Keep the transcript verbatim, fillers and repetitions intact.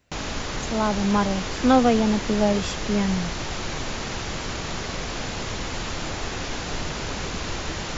Слава Марлов. Снова я напиваюсь пьяным.